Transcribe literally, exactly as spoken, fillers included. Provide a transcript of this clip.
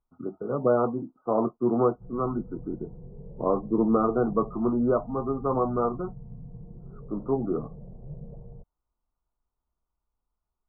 mesela bayağı bir sağlık durumu açısından da kötüydü. Bazı durumlarda bakımını iyi yapmadığın zamanlarda sıkıntı oluyor.